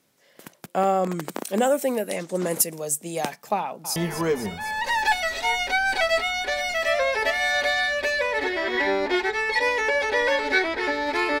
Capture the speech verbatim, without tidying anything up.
Um, another thing that they implemented was the uh, clouds. Ribbons.